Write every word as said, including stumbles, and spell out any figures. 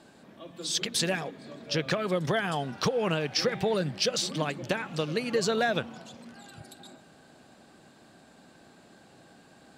Skips it out. Jacova Brown, corner, triple, and just like that, the lead is eleven.